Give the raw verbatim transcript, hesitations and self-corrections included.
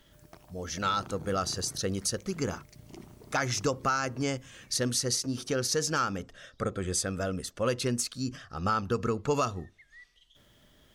Možná to byla sestřenice tygra. Každopádně jsem se s ní chtěl seznámit, protože jsem velmi společenský a mám dobrou povahu.